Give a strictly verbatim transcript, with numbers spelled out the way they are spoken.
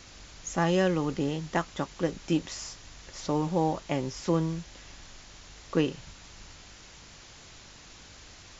Sayur Lodeh Dark Chocolate Dips and Soon Kuih